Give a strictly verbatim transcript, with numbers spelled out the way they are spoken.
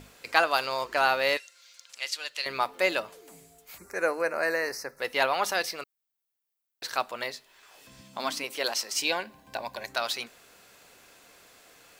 calva, no cada vez él suele tener más pelo. Pero bueno, él es especial. Vamos a ver si no es japonés. Vamos a iniciar la sesión. Estamos conectados sin...